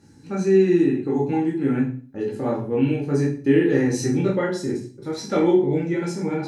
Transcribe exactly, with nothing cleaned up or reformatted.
fazer, que eu vou com um amigo meu, né? Aí ele falava, vamos fazer ter, é, segunda, quarta e sexta. Eu falava, você tá louco? Eu vou um dia na semana